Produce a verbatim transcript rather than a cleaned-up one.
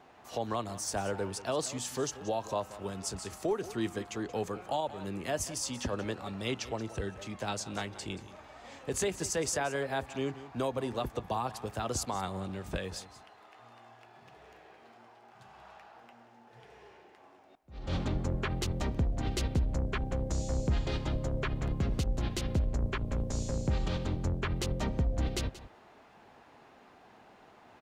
home run on Saturday was L S U's first walk-off win since a four to three victory over Auburn in the S E C tournament on May twenty-third, two thousand nineteen. It's safe to say Saturday afternoon, nobody left the box without a smile on their face.